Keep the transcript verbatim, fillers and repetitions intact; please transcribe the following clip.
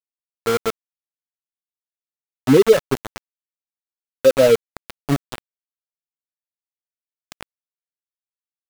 maybe I